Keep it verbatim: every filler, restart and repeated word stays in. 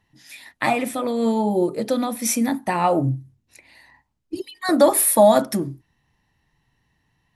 Aí ele falou, eu tô na oficina tal. E me mandou foto.